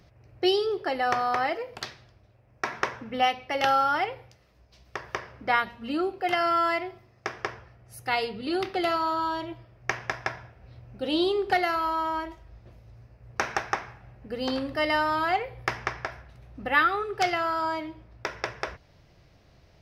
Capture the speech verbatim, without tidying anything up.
pink color, black color, dark blue color, sky blue color, green color, green color, brown color,